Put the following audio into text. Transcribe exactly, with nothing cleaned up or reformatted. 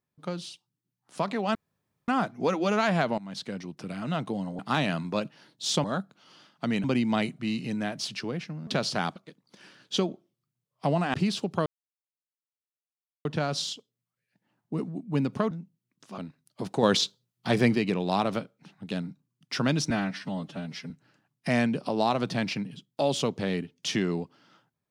because fuck it, why not? What what did I have on my schedule today? I'm not going away. I am, but some work. I mean, somebody might be in that situation. Test happen. So I want to add peaceful protests. When the protest fun, of course, I think they get a lot of it. Again, tremendous national attention, and a lot of attention is also paid to